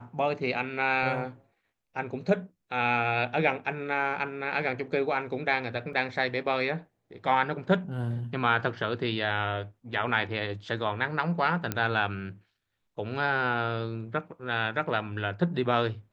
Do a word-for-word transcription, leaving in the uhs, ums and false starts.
bơi thì anh à, Vâng. anh cũng thích. À, ở gần anh à, anh ở gần chung cư của anh cũng đang người ta cũng đang xây bể bơi á, thì con anh nó cũng thích. À, Nhưng mà thật sự thì à, dạo này thì Sài Gòn nắng nóng quá, thành ra là cũng à, rất là rất là là thích đi bơi.